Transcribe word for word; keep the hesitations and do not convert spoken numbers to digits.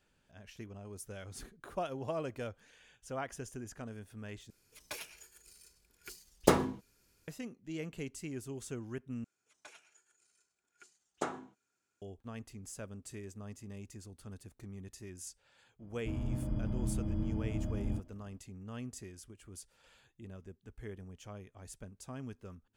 actually, when I was there, it was quite a while ago. So access to this kind of information. I think the N K T is also written or nineteen seventies, nineteen eighties alternative communities wave, and also the new age wave of the nineteen nineties, which was, you know, the, the period in which I, I spent time with them.